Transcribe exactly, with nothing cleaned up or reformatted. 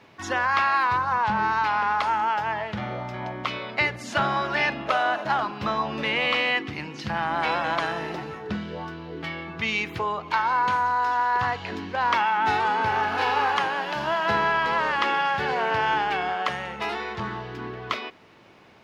time. It's only but a moment in time before I cry.